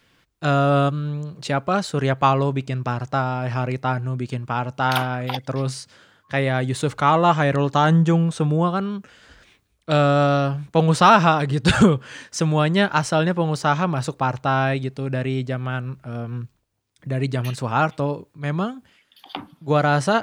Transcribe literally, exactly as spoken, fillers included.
Mmm, siapa, Surya Paloh bikin partai, Haritanu bikin partai, terus kayak Yusuf Kalla, Chairul Tanjung, semua kan, eee, pengusaha gitu. Semuanya asalnya pengusaha masuk partai gitu dari zaman, mmm, dari zaman Soeharto. Memang gua rasa